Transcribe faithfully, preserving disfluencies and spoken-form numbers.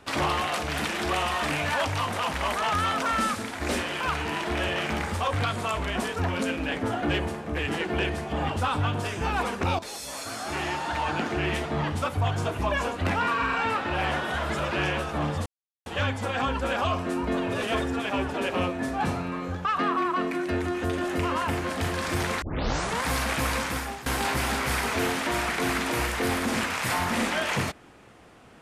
The fox, the fox is back. So there, fox. Yo, tally ho, tally ho. Yo, tally ho, tally ho.